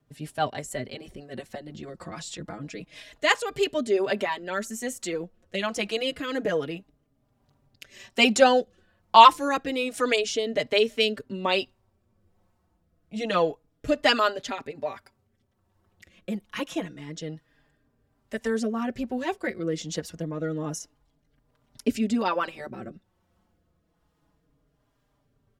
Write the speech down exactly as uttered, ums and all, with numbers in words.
if you felt I said anything that offended you or crossed your boundary. That's what people do. Again, narcissists do. They don't take any accountability. They don't offer up any information that they think might, you know, put them on the chopping block. And I can't imagine that there's a lot of people who have great relationships with their mother-in-laws. If you do, I want to hear about them.